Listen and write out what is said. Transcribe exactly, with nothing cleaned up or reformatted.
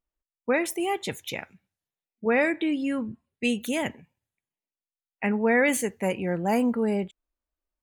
Where's the edge of Jim? Where do you begin? And where is it that your language,